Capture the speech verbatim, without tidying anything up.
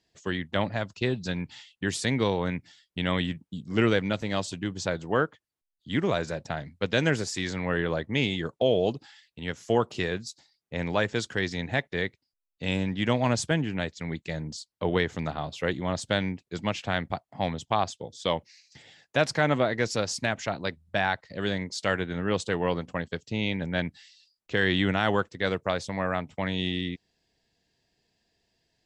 or you don't have kids and you're single and, you know, you, you literally have nothing else to do besides work, utilize that time. But then there's a season where you're like me, you're old and you have four kids and life is crazy and hectic. And you don't want to spend your nights and weekends away from the house, right? You want to spend as much time home as possible. So that's kind of, I guess, a snapshot, like back, everything started in the real estate world in twenty fifteen. And then Carrie, you and I worked together probably somewhere around twenty